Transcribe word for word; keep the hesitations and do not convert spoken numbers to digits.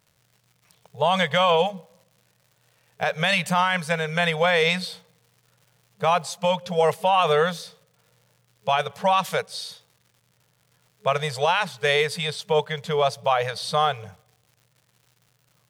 Long ago, at many times and in many ways, God spoke to our fathers by the prophets. But in these last days, he has spoken to us by his Son,